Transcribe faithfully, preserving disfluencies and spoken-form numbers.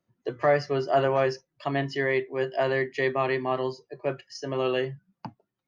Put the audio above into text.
The price was otherwise commensurate with other J-body models equipped similarly.